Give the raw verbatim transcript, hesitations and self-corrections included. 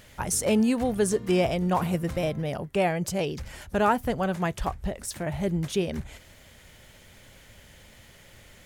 And you will visit there and not have a bad meal, guaranteed. But I think one of my top picks for a hidden gem